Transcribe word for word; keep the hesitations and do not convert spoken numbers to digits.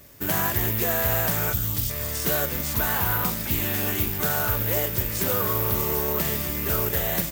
Atlanta girl, southern smile, beauty from head to toe, and you know that